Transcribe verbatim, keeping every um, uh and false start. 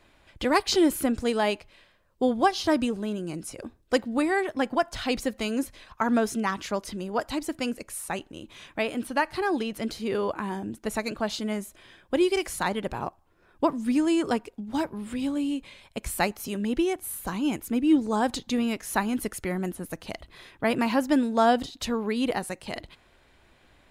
Direction is simply like, well, what should I be leaning into? Like where, like what types of things are most natural to me? What types of things excite me, right? And so that kind of leads into um, the second question is, what do you get excited about? What really, like, what really excites you? Maybe it's science. Maybe you loved doing science experiments as a kid, right? My husband loved to read as a kid.